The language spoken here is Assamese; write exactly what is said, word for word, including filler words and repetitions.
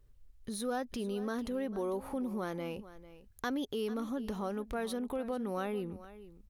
যোৱা তিনি মাহ ধৰি বৰষুণ হোৱা নাই। আমি এই মাহত ধন উপাৰ্জন কৰিব নোৱাৰিম।